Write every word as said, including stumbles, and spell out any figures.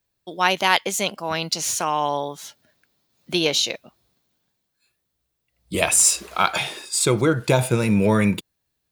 why that isn't going to solve the issue. Yes. Uh, so we're definitely more engaged